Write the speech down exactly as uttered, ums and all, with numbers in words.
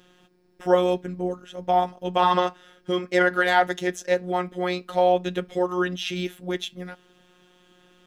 pro-open borders Obama, Obama, whom immigrant advocates at one point called the deporter-in-chief, which, you know,